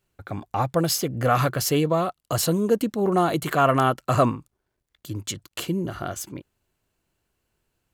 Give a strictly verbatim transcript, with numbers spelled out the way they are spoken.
अस्माकम् आपणस्य ग्राहकसेवा असङ्गतिपूर्णा इति कारणात् अहं किञ्चित् खिन्नः अस्मि।